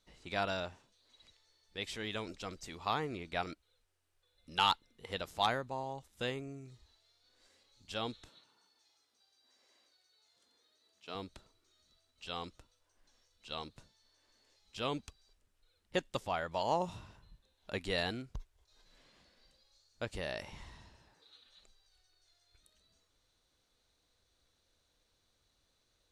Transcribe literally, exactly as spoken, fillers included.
you gotta make sure you don't jump too high, and you gotta not hit a fireball thing. Jump. Jump. Jump. Jump. Jump. Hit the fireball. Again. Okay.